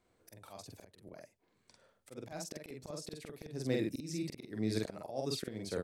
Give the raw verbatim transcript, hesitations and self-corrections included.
and cost-effective way. For the past decade plus, DistroKid has made it easy to get your music on all the streaming services.